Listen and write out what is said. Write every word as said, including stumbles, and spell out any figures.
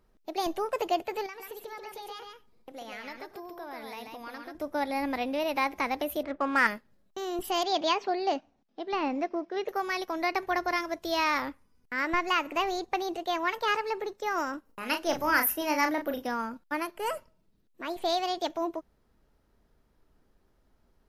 இப்ப என் தூக்கத்துக்கு எடுத்தது இல்லாம சிரிக்கமா பேசுறே. இப்ப எனக்கு தூக்கம் வரல, இப்போ உனக்கு தூக்கம் வரல. நம்ம ரெண்டு பேரும் ஏதாவது கதை பேசிட்டு இருப்போமா? ம் சரி, எதையா சொல்லு. இப்ப இந்த குக்கு வித் கோமாளி கொண்டாட்டம் போட போறாங்க பத்தியா? ஆமாப்ல, அதுக்கு தான் வெயிட் பண்ணிட்டு இருக்கேன். உனக்கு யாரப்ல பிடிக்கும்? எனக்கு எப்பவும் அஸ்வினை தான்ல பிடிக்கும். உனக்கு? மை ஃபேவரட் எப்பவும்